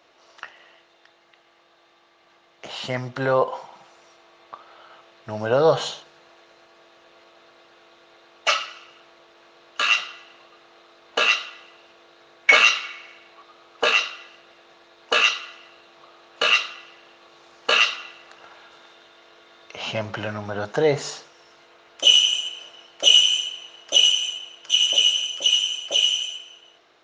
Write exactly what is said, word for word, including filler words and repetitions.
Ejemplo número dos. Ejemplo número tres.